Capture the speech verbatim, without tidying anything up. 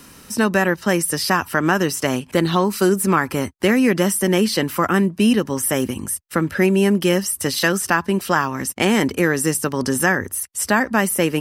There's no better place to shop for Mother's Day than Whole Foods Market. They're your destination for unbeatable savings, from premium gifts to show-stopping flowers and irresistible desserts. Start by saving